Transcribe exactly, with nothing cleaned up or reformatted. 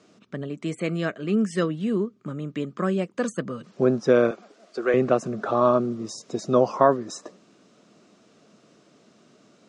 Peneliti senior Ling Zhou Yu memimpin proyek tersebut. When the, the rain doesn't come, there's no harvest.